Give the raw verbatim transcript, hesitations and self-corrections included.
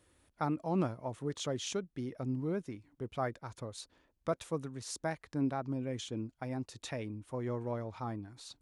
"An honour of which I should be unworthy," replied Athos, "but for the respect and admiration I entertain for your Royal Highness."